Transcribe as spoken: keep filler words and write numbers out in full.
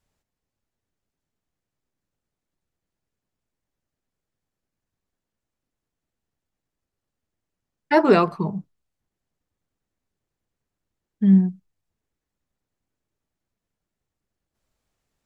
开不了口。嗯